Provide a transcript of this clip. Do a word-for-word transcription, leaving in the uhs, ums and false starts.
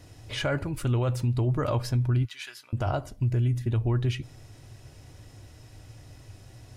Schaltung verlor zum Dobel auch sein politisches Mandat und erlitt wiederholte Schicksalsschläge.